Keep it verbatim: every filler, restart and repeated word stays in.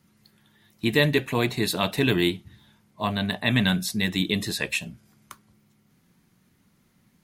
He then deployed his artillery on an eminence near the intersection.